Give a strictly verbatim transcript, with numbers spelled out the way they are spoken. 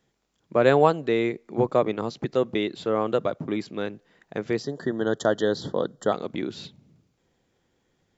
but then one day woke up in a hospital bed surrounded by policemen and facing criminal charges for drug abuse